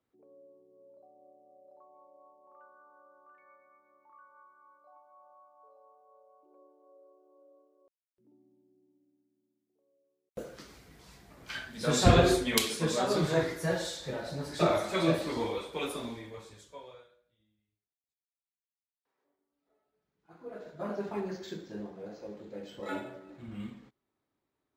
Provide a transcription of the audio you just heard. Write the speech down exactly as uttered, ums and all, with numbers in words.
Słyszałem, słyszałem, że chcesz grać na skrzypcu. Tak, chciałbym spróbować. Polecono mi właśnie szkołę. I... Akurat bardzo fajne skrzypce nowe są tutaj w szkole. Mhm.